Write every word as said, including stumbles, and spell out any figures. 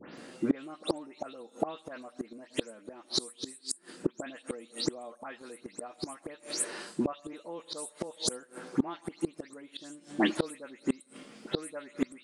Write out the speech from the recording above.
We will not only allow alternative natural gas sources to penetrate to our isolated gas market, but will also foster market integration and solidarity, solidarity